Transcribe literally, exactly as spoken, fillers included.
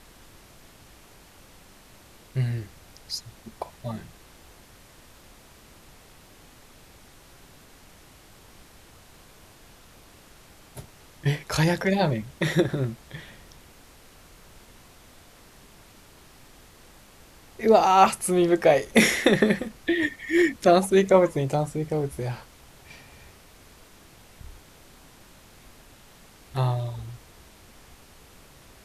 うん。そっか、はい。え、かやくラーメン。うわー、罪深い。炭水化物に炭水化物や。ああ。